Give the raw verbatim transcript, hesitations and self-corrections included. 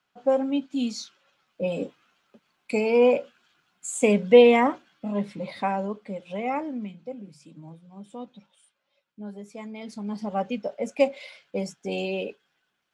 permitir eh, que se vea reflejado que realmente lo hicimos nosotros. Nos decía Nelson hace ratito, es que este,